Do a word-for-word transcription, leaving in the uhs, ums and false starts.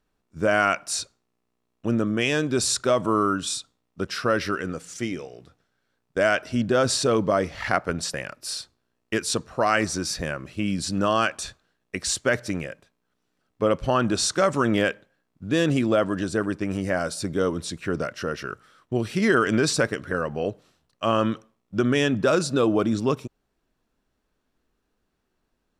that when the man discovers the treasure in the field, that he does so by happenstance. It surprises him. He's not expecting it. But upon discovering it, then he leverages everything he has to go and secure that treasure. Well, here in this second parable, um, the man does know what he's looking